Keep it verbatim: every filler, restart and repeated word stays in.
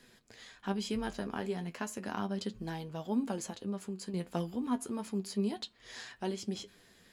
Habe ich jemals beim Aldi an der Kasse gearbeitet? Nein. Warum? Weil es hat immer funktioniert. Warum hat es immer funktioniert? Weil ich mich